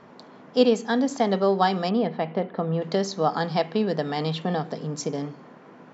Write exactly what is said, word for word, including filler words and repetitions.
IT is understandable why many affected commuters were unhappy with the management of the incident